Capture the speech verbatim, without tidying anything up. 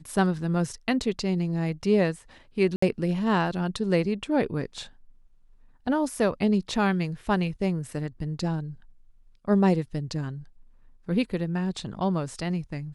some of the most entertaining ideas he had lately had onto Lady Droitwich, and also any charming, funny things that had been done, or might have been done, for he could imagine almost anything.